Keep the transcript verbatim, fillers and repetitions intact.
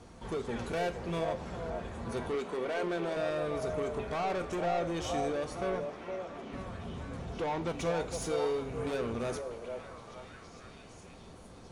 Koje je konkretno, za koliko vremena, za koliko para ti radiš i ostalo. To onda čovjek se, jel, raspravlja.